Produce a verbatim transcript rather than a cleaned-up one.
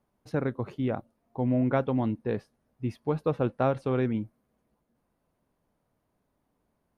se recogía, como un gato montés, dispuesto a saltar sobre mí.